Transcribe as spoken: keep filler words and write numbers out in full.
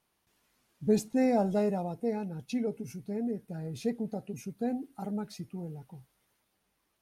Beste aldaera batean atxilotu zuten eta exekutatu zuten armak zituelako.